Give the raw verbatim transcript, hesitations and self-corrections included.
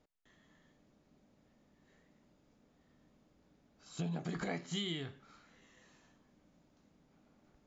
сеня прекрати